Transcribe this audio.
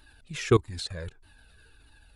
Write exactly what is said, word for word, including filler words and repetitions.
He shook his head.